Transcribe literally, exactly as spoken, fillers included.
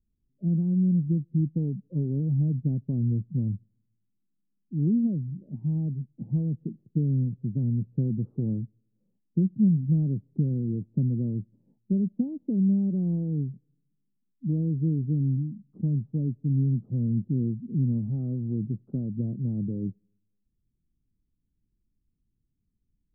And I'm going to give people a little heads up on this one. We have had hellish experiences on the show before. This one's not as scary as some of those, but it's also not all roses and cornflakes and unicorns, or, you know, however we describe that nowadays.